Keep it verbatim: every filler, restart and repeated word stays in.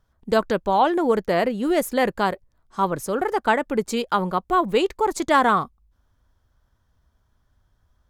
Doctor பால்னு ஒருத்தர் யுஎஸ்ல இருக்காரு. அவர் சொல்றத கடைப்பிடிச்சு அவங்க அப்பா வெயிட் குறைச்சிட்டாராம்.